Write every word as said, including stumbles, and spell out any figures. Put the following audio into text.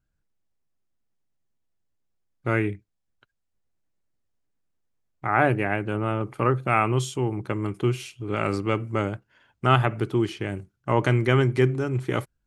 اي، عادي عادي، انا اتفرجت على نصه ومكملتوش لاسباب آه، إن انا ما حبيتهوش. يعني هو كان جامد جدا في